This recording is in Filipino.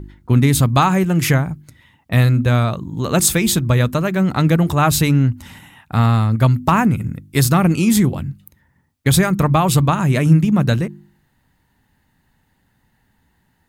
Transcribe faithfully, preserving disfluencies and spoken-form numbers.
kundi sa bahay lang siya. And uh, let's face it, bayaw, talagang ang ganong klaseng uh, gampanin is not an easy one. Kasi ang trabaho sa bahay ay hindi madali.